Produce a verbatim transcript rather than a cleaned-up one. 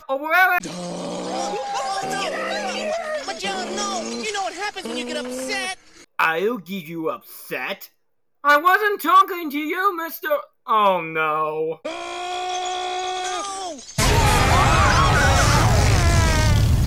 Oh, wait, wait. But y'all know, you know what happens when you get upset. I'll get you upset. I wasn't talking to you, Mister Oh, no.